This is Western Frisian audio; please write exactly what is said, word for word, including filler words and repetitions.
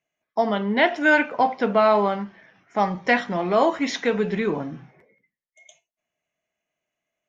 Om in netwurk op te bouwen fan technologyske bedriuwen.